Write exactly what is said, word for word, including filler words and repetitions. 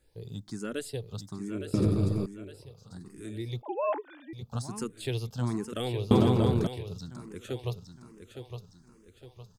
Які зараз є, просто в зараз є, зараз є. Просто це через отримані травми, якщо просто, якщо просто, якщо просто